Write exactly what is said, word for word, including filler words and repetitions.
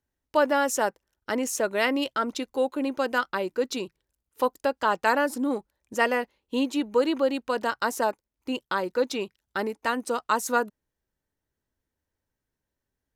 पदां आसात आनी सगळ्यांनी आमचीं कोंकणी पदां आयकचीं फकत कांतारांच न्हू जाल्यार हीं जीं बरीं बरीं पदां आसात तीं आयकचीं आनी तांचो आस्वाद